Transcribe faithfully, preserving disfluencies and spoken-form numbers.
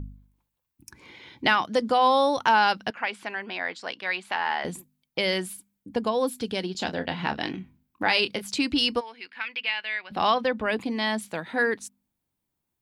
Now, the goal of a Christ-centered marriage, like Gary says, is the goal is to get each other to heaven, right? It's two people who come together with all their brokenness, their hurts,